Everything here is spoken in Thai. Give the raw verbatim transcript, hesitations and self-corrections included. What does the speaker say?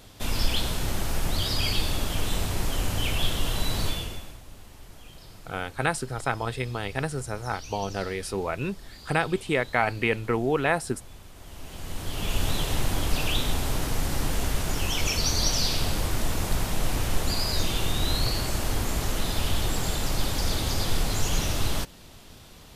คณะศึกษาศาสตร์ม.เชียงใหม่คณะศึกษาศาสตร์ม.นเรศวรคณะวิทยาการเรียนรู้และศึก